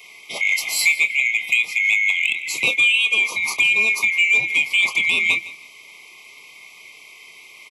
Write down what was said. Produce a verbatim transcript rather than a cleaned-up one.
Starting up the First Amendment.